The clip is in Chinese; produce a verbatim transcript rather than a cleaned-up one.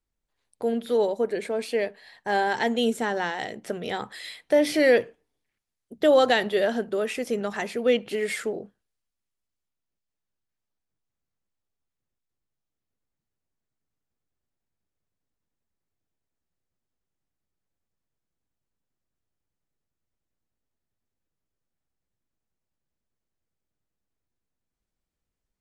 工作，或者说是呃安定下来怎么样？但是对我感觉很多事情都还是未知数。